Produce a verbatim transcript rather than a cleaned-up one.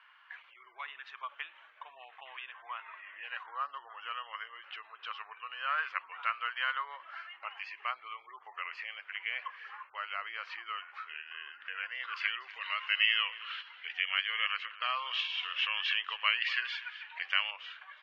¿Y Uruguay en ese papel cómo, cómo viene jugando? Y viene jugando, como ya lo hemos dicho en muchas oportunidades, apostando al diálogo, participando de un grupo que recién expliqué cuál había sido el, el, el devenir de ese grupo. No ha tenido este, mayores resultados, son cinco países que estamos